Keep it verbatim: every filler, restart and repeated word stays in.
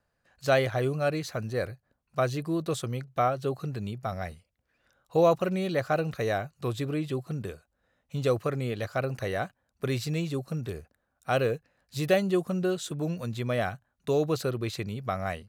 जाय हायुंयारि सानजेर बाजिगु दशमिक बा जौखोन्दोनि बाङाइ। हौवाफोरनि लेखारोंथाया दजिब्रै जौखोन्दो, हिन्जावफोरनि लेखारोंथाया ब्रैजिनै जौखोन्दो आरो जिदाइन जौखोन्दो सुबुं अनजिमाया द' बोसोर बैसोनि बाङाइ।